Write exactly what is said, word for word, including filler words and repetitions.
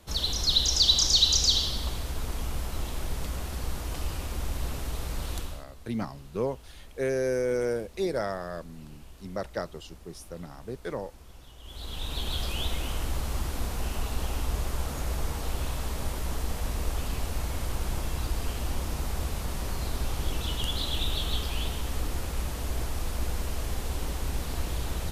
Trimaldo eh, era imbarcato su questa nave, però